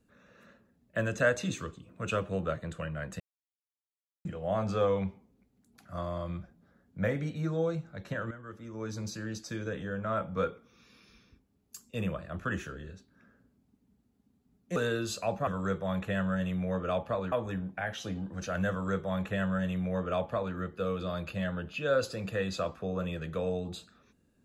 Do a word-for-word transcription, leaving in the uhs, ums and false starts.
and the Tatis rookie, which I pulled back in twenty nineteen. Alonso, um, maybe Eloy. I can't remember if Eloy's in Series two that year or not, but anyway, I'm pretty sure he is. Is I'll probably rip on camera anymore, but I'll probably probably actually, which I never rip on camera anymore, but I'll probably rip those on camera just in case I pull any of the golds.